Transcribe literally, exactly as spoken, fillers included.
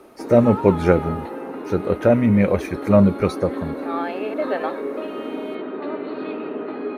"Stanął pod drzewem, przed oczami miał oświetlony prostokąt."